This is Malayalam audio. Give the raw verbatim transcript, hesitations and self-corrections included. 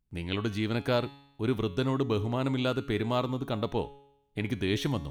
നിങ്ങളുടെ ജീവനക്കാർ ഒരു വൃദ്ധനോട് ബഹുമാനമില്ലാതെ പെരുമാറുന്നത് കണ്ടപ്പോ എനിക്ക് ദേഷ്യം വന്നു.